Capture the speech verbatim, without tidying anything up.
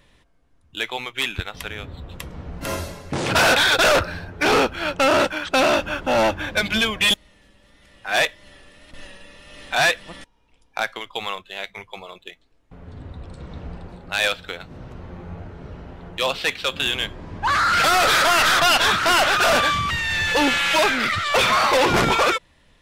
Lägg om med bilderna, seriöst. En blodig... Nej. Nej. Här kommer komma någonting, här kommer komma någonting. Nej, jag skojar. Jag har sex av tio nu. Oh fuck! Oh fuck!